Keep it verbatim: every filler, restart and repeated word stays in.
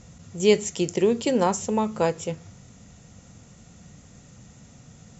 детские трюки на самокате